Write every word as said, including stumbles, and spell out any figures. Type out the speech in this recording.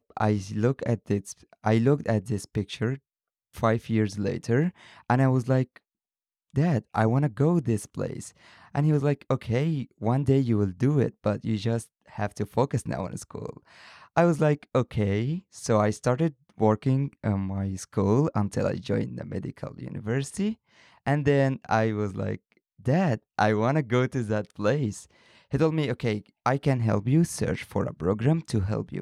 I look at this I looked at this picture five years later, and I was like, Dad, I want to go this place. And he was like, okay, one day you will do it, but you just have to focus now on school. I was like, okay. So I started working on my school until I joined the medical university. And then I was like, Dad, I want to go to that place. He told me, okay, I can help you search for a program to help you